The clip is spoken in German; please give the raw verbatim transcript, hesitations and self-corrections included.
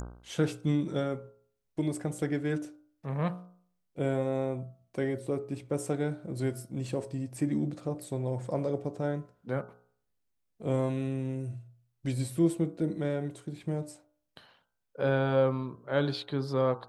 schlechten äh, Bundeskanzler gewählt. Mhm. Äh, da gibt es deutlich bessere, also jetzt nicht auf die C D U betrachtet, sondern auf andere Parteien. Ja. Ähm, Wie siehst du es mit dem, äh, mit Friedrich Merz? Ähm, ehrlich gesagt.